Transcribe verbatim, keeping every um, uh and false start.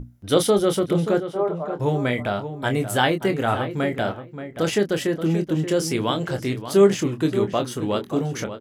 जसो जसो तुमकां चड अणभव मेळटा आनी जायते ग्राहक मेळटात, तशे तशे तुमी तुमच्या सेवांखातीर चड शुल्क घेवपाक सुरवात करूंक शकतात.